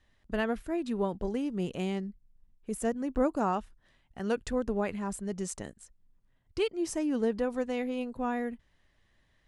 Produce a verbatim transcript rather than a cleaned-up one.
But I'm afraid you won't believe me, and—" He suddenly broke off and looked toward the White House in the distance. "Didn't you say you lived over there?" he inquired.